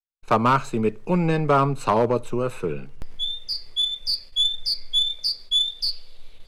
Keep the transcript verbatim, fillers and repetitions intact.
vermag sie mit unnennbarem Zauber zu erfüllen.